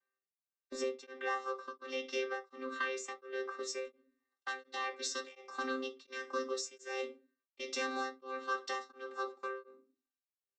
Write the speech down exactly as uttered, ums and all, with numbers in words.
যেটির গ্রাহক সকলে কেউ বা কোনো শাৰী চাবলৈ খোজে আৰু তাৰ পিছত এখনো নিকিনাকৈ গুচি যায় তেতিয়া মই বৰ হতাশ অনুভৱ কৰোঁ।